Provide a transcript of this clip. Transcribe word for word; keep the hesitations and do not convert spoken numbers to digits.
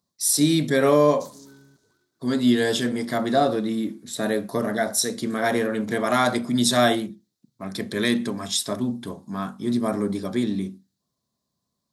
Sì, però, come dire, cioè, mi è capitato di stare con ragazze che magari erano impreparate, quindi sai, qualche peletto, ma ci sta tutto. Ma io ti parlo di capelli.